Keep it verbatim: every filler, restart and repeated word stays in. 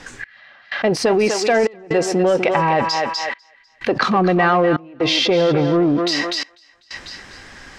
And so we so started we this look, look at, at the commonality, the shared root